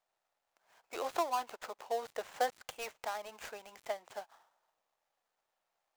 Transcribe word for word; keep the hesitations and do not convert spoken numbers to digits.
We also want to propose the first cave dining training center.